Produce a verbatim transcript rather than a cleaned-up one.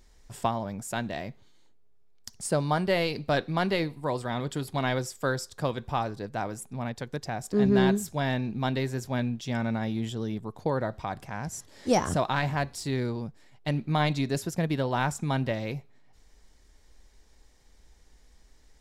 the following Sunday. So Monday, but Monday rolls around, which was when I was first COVID positive. That was when I took the test. Mm-hmm. And that's when Mondays is when Gianna and I usually record our podcast. Yeah. So I had to, and mind you, this was going to be the last Monday